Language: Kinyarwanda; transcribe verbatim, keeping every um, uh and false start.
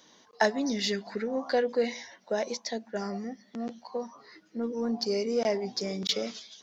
Abinyujije ku rubuga rwe rwa Instagram nk'uko n'ubundi yari yabigenje